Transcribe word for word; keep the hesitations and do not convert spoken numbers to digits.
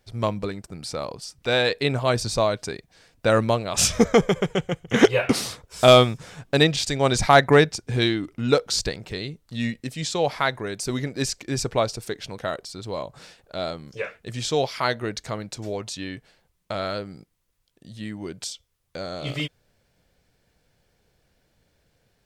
mumbling to themselves. They're in high society. They're among us. Yeah. Um, an interesting one is Hagrid, who looks stinky. You, if you saw Hagrid, so we can. This this applies to fictional characters as well. Um, yeah. If you saw Hagrid coming towards you, um, you would. Uh, You'd be-